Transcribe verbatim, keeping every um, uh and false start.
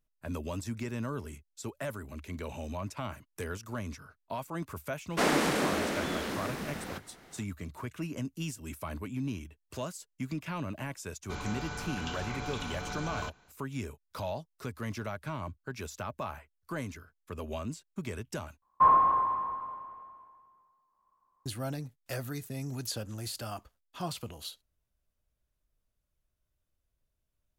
And the ones who get in early so everyone can go home on time. There's Grainger, offering professional supplies backed by product experts so you can quickly and easily find what you need. Plus, you can count on access to a committed team ready to go the extra mile for you. Call, click Grainger dot com, or just stop by. Grainger, for the ones who get it done. Is running, everything would suddenly stop. Hospitals,